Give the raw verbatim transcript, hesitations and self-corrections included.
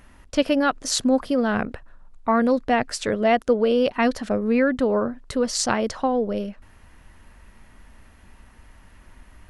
Taking up the smoky lamp, Arnold Baxter led the way out of a rear door to a side hallway.